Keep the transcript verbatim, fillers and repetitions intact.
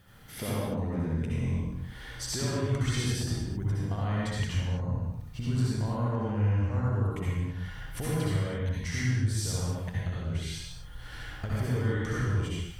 felt more than the game. Still, he persisted with an eye to tomorrow. He was an honorable man, hardworking, forthright, and true to himself and others. I feel very privileged